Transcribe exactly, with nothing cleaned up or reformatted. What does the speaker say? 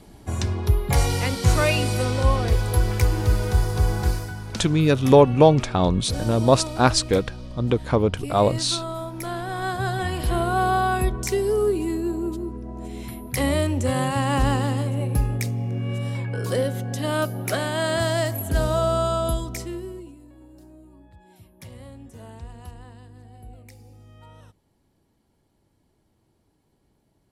and praise the Lord. To me at Lord Longtown's, and I must ask it undercover to Alice. Give all my heart to you, and I lift up my soul to you, and I